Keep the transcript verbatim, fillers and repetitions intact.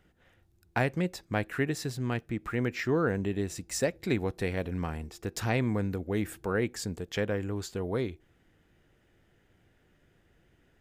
I admit my criticism might be premature, and it is exactly what they had in mind, the time when the wave breaks and the Jedi lose their way.